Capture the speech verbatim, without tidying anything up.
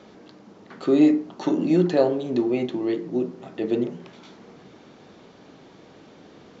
Could YOU Could YOU Tell Me The Way to Redwood Avenue